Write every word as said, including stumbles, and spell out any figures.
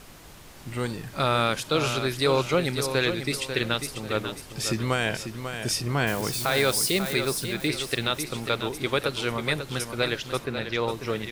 Джонни. А, что же а, ты сделал, Джонни? Мы сказали в две тысячи тринадцатом году. Седьмая. Это седьмая ось. ай о эс семь появился в две тысячи тринадцатом году, и в этот же момент мы сказали, что ты наделал, Джонни.